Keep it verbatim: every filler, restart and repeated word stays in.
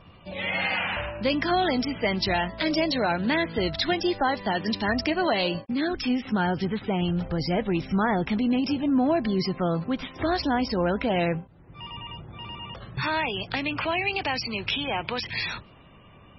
Then call into Centra and enter our massive twenty-five thousand pounds giveaway. No two smiles are the same, but every smile can be made even more beautiful with Spotlight Oral Care. Hi, I'm inquiring about a new Kia, but